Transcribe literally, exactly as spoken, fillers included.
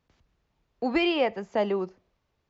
убери этот салют